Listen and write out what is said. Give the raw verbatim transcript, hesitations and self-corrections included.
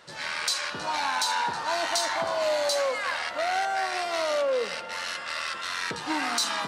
Wow! Oh, oh, oh.